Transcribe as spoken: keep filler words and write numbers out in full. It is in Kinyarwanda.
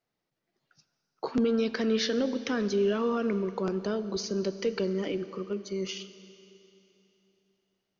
Kumenyekanisha no gutangiriraho hano mu Rwanda, gusa ndateganya ibikorwa byinshi.